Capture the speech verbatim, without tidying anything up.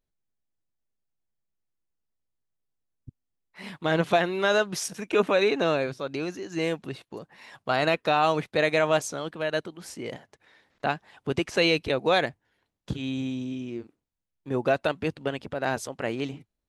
Mas não faz nada absurdo que eu falei, não. Eu só dei os exemplos, pô. Vai na calma, espera a gravação que vai dar tudo certo, tá? Vou ter que sair aqui agora, que meu gato tá me perturbando aqui pra dar ração pra ele.